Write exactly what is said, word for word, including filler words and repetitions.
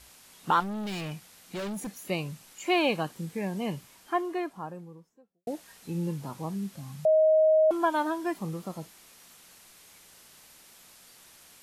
막내, 연습생, 최애 같은 표현은 한글 발음으로 쓰고 읽는다고 합니다. 천만한 한글 전도사가